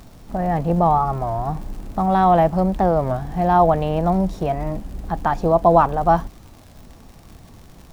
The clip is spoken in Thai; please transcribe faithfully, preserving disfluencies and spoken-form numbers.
ก็อย่างที่บอกอะหมอต้องเล่าอะไรเพิ่มเติมอะให้เล่าวันนี้ต้องเขียนอัตชีวประวัติแล้วปะ